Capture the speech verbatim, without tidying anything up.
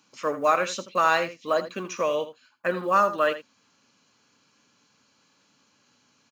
for water supply, flood control, and wildlife